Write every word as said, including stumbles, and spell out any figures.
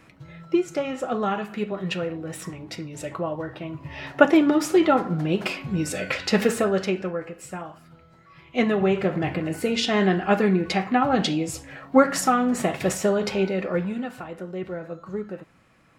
These days, a lot of people enjoy listening to music while working, but they mostly don't make music to facilitate the work itself. In the wake of mechanization and other new technologies, work songs that facilitated or unified the labor of a group of